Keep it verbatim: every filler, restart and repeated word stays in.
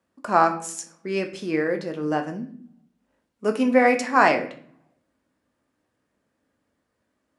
Cox reappeared at eleven, looking very tired.